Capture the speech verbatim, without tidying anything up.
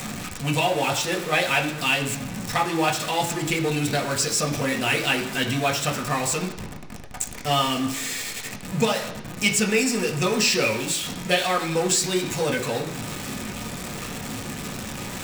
we've all watched it, right? I've, I've probably watched all three cable news networks at some point at night. I, I do watch Tucker Carlson. Um, but it's amazing that those shows that are mostly political